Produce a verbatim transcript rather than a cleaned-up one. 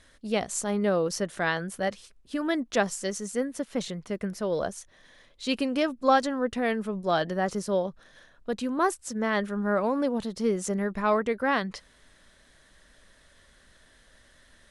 Yes, I know, said Franz, that human justice is insufficient to console us. She can give blood in return for blood, that is all. But you must demand from her only what it is in her power to grant.